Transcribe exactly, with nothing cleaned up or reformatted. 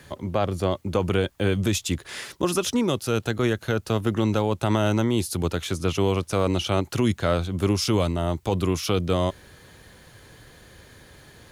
Bardzo dobry wyścig. Może zacznijmy od tego, jak to wyglądało tam na miejscu, bo tak się zdarzyło, że cała nasza trójka wyruszyła na podróż do